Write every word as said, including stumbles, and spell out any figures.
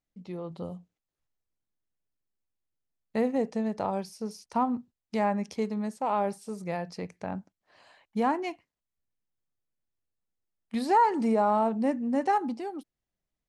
diyordu. Evet, evet, arsız. Tam yani kelimesi arsız gerçekten. Yani güzeldi ya. Ne, neden biliyor musun?